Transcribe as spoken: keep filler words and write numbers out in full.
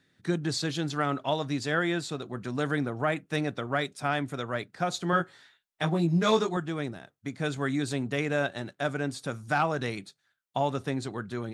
good decisions around all of these areas so that we're delivering the right thing at the right time for the right customer. And we know that we're doing that because we're using data and evidence to validate all the things that we're doing.